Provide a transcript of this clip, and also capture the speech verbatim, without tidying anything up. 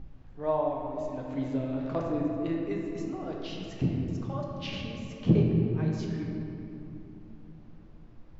Raw is in the freezer cause it's it, it's it's not a cheesecake. It's called cheesecake ice cream.